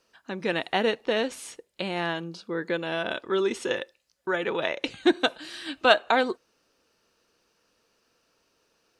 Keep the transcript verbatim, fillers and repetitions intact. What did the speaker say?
I'm going to edit this and we're going to release it right away. But our